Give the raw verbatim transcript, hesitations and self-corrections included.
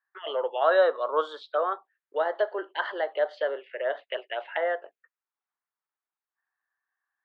على ربعاية يبقى الرز استوى، وهتاكل أحلى كبسة بالفراخ كلتها في حياتك.